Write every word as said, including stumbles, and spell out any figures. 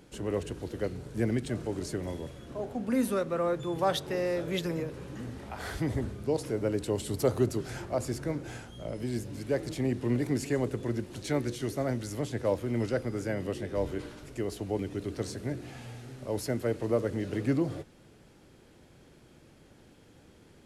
Ще бъде още по-така динамичен, по-агресивен отбор. Колко близо е Берое до вашите виждания? Доста е далече още от това, което аз искам. Видяхте, че ние променихме схемата поради причината, че останахме без външни халфи. Не можахме да вземем външни халфи, такива свободни, които търсихме. Освен това и продадахме и Бригидо.